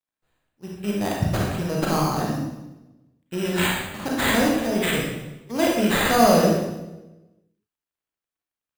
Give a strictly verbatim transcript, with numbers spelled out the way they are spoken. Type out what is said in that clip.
within that particular time is quite motivating. Rightly so.